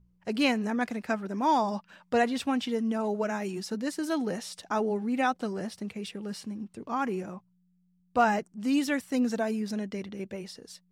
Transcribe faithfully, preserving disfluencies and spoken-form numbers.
Again, I'm not going to cover them all, but I just want you to know what I use. So this is a list. I will read out the list in case you're listening through audio. But these are things that I use on a day-to-day basis.